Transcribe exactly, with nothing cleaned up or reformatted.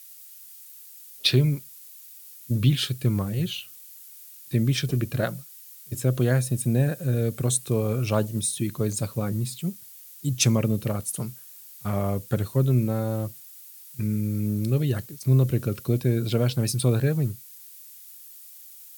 чим більше ти маєш, тим більше тобі треба. І це пояснюється не е, просто жадібністю, якоюсь захланністю і чи марнотратством, а переходом на м, новий якість. Ну, наприклад, коли ти живеш на вісімсот гривень,